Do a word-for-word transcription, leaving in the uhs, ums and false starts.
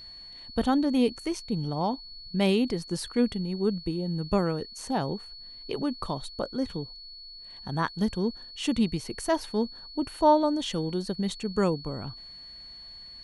But under the existing law, made as the scrutiny would be in the borough itself, it would cost but little, and that little, should he be successful, would fall on the shoulders of Mister Browborough.